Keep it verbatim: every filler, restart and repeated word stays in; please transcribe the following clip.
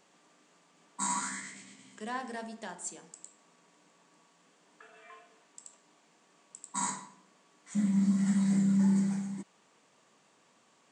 Gra Grawitacja.